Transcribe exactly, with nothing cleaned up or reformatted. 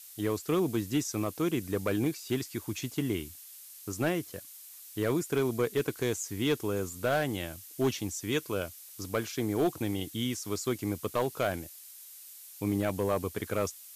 Я устроил бы здесь санаторий для больных сельских учителей. Знаете, я выстроил бы этакое светлое здание, очень светлое, с большими окнами и с высокими потолками. У меня была бы прекрасная